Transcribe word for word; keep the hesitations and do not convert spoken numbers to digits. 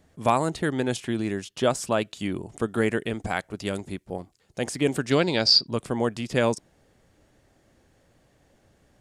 Volunteer ministry leaders just like you for greater impact with young people. Thanks again for joining us. Look for more details